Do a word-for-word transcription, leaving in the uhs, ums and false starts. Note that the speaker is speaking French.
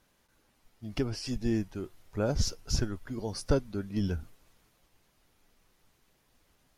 D'une capacité de places, c'est le plus grand stade de l'île.